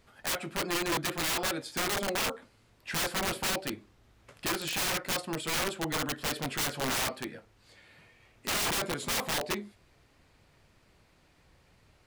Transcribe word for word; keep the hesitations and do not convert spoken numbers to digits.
After putting it into a different outlet, it still doesn't work? Transformer is faulty. Give us a shout at customer service. We'll get a replacement transformer out to you. If it's not faulty,